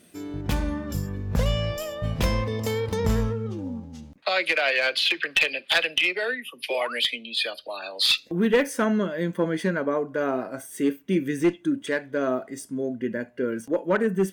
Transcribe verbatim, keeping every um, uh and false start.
Hi, g'day. Uh, it's Superintendent Adam Dewberry from Fire and Rescue New South Wales. We read some uh, information about the uh, safety visit to check the smoke detectors. What, what is this